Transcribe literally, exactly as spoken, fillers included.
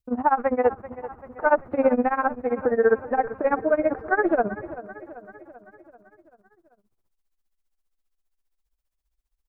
and having it crusty and nasty for your next sampling excursion.